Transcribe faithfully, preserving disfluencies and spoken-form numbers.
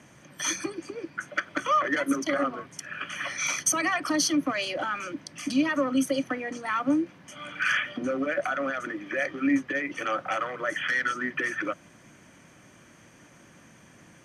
I got no comment. So I got a question for you. Um, do you have a release date for your new album? You know what? I don't have an exact release date, and I, I don't like saying release dates because I